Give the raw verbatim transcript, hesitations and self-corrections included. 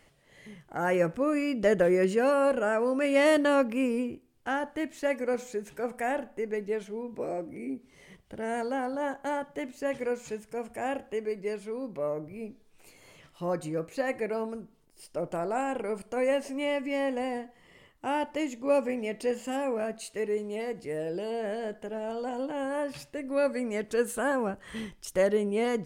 A ja pójdę do jeziora, umyję nogi, a ty przegrosz wszystko w karty, będziesz ubogi. Tra-la-la, a ty przegrosz wszystko w karty, będziesz ubogi. Chodzi o przegrom, sto talarów to jest niewiele, a tyś głowy nie czesała cztery niedziele. Tra-la-la, ty głowy nie czesała cztery niedziele.